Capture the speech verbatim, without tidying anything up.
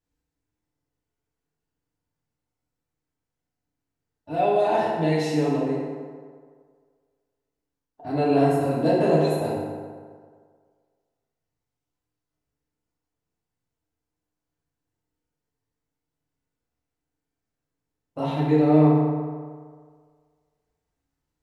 هو ماشي، يلا بينا. انا اللي هسأل، ده انت اللي هتسأل. صح كده، اه.